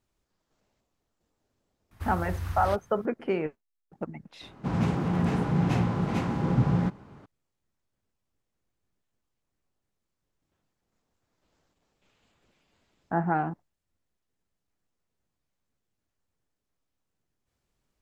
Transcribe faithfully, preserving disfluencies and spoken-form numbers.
Tá, mas fala sobre o quê, exatamente? Aham.